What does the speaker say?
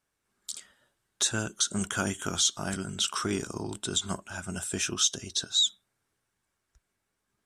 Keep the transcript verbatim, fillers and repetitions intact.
Turks and Caicos Islands Creole does not have an official status.